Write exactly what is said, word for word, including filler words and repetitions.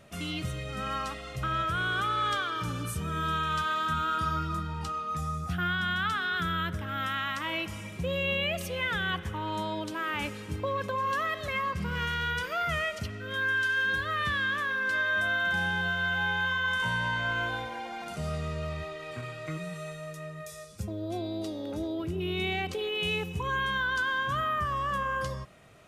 ที่สางสาง他该低下头来不断了肝肠五月的风